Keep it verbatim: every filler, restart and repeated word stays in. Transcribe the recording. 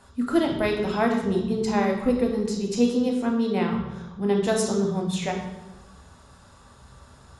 You couldn't break the heart of me entire quicker than to be taking it from me now, when I'm just on the home stretch.